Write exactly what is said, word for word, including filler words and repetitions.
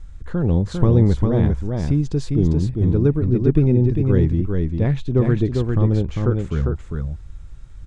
Colonel, swelling with wrath, seized a spoon, and deliberately dipping it into the gravy, dashed it over Dick's prominent shirt frill.